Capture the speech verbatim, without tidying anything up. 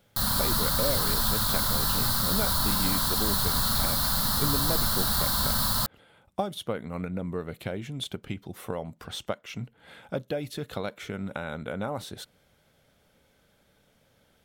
favourite areas of technology, and that's the use of all things tech in the medical sector. I've spoken on a number of occasions to people from prospection, a data collection and analysis